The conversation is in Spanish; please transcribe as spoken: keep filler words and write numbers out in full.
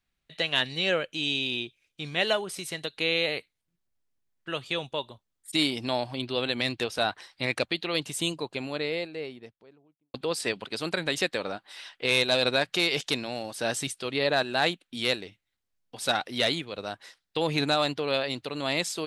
A Nier y, y Mellow sí siento que flojeó un poco. Sí, no, indudablemente. O sea, en el capítulo veinticinco que muere L y después los últimos doce, porque son treinta y siete, ¿verdad? Eh, la verdad que es que no, o sea, esa historia era Light y L. O sea, y ahí, ¿verdad? Todo giraba en, torno en torno a eso